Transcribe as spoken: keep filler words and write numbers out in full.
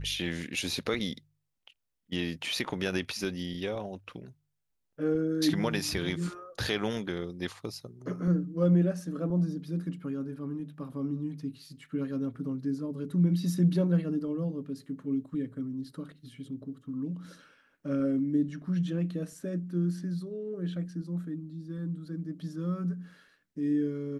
J'ai- Je sais pas, il- il- tu sais combien d'épisodes il y a en tout? Euh, Parce que moi, les séries il y f- a- très longues, euh, des fois, ça me... Ouais, mais là, c'est vraiment des épisodes que tu peux regarder vingt minutes par vingt minutes et que si tu peux les regarder un peu dans le désordre et tout, même si c'est bien de les regarder dans l'ordre parce que pour le coup, il y a quand même une histoire qui suit son cours tout le long. Euh, mais du coup, je dirais qu'il y a sept euh, saisons et chaque saison fait une dizaine, douzaine d'épisodes.